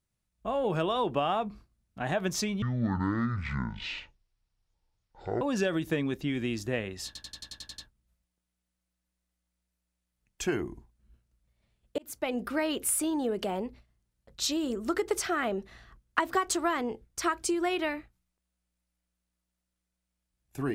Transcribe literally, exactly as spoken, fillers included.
Oh, hello, Bob. I haven't seen you in ages. How is everything with you these days? Two. It's been great seeing you again. Gee, look at the time. I've got to run. Talk to you later.